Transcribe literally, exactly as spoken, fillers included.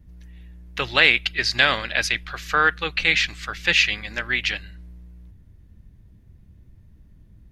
The lake is known as a preferred location for fishing in the region.